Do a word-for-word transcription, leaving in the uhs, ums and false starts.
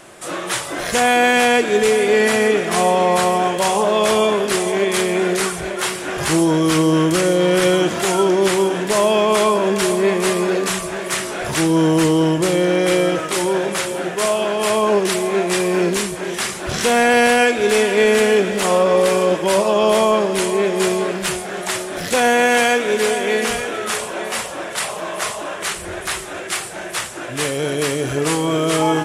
خیلی آقای خوب خوبای خوب خوبای خیلی آقای خیلی مهرون